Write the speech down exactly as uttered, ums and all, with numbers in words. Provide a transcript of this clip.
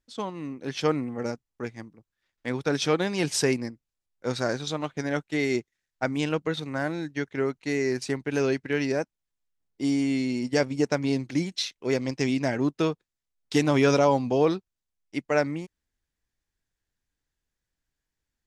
Son el shonen, ¿verdad? Por ejemplo. Me gusta el shonen y el seinen. O sea, esos son los géneros que a mí en lo personal yo creo que siempre le doy prioridad. Y ya vi ya también Bleach, obviamente vi Naruto, quien no vio Dragon Ball. Y para mí